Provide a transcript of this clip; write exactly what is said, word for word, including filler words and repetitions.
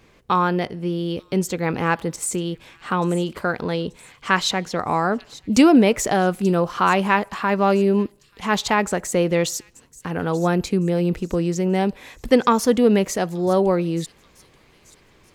on the Instagram app and to see how many currently hashtags there are. Do a mix of, you know, high ha- high volume hashtags, like say there's, I don't know, one, two million people using them, but then also do a mix of lower used